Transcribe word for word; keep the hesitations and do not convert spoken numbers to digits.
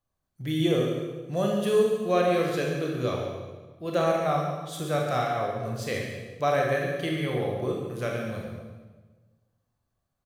बियो मंजू वारियरजों लोगोआव "उधार नाम सुजाता" आव मोनसे बारायदेर केमिअआवबो नुजादोंमोन।